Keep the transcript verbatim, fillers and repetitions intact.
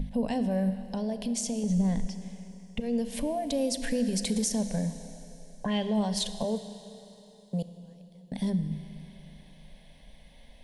However, all I can say is that, during the four days previous to the supper, I lost all me M M.